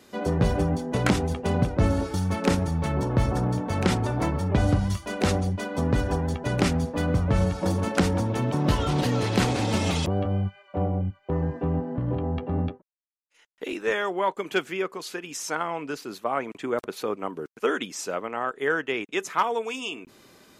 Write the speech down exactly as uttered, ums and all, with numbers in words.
Hey there, welcome to Vehicle City Sound. This is Volume two, Episode number thirty-seven, our air date. It's Halloween.